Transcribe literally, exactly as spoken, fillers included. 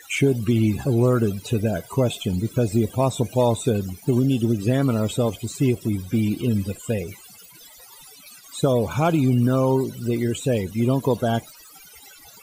should be alerted to that question, because the Apostle Paul said that we need to examine ourselves to see if we be in the faith. So how do you know that you're saved? You don't go back